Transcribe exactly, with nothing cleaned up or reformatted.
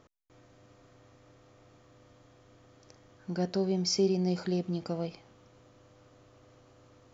готовим с ириной хлебниковой